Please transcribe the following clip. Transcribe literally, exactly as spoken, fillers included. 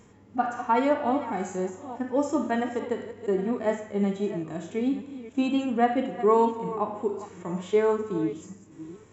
But higher oil prices have also benefited the U S energy industry, feeding rapid growth in output from shale fields.